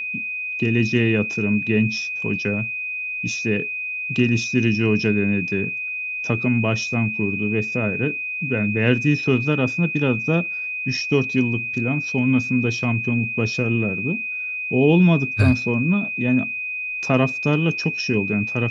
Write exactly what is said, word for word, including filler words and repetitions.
geleceğe yatırım, genç hoca, işte geliştirici hoca denedi, takım baştan kurdu vesaire. Yani verdiği sözler aslında biraz da üç dört yıllık plan, sonrasında şampiyonluk başarılardı. O olmadıktan Evet. sonra yani taraftarla çok şey oldu. Yani taraf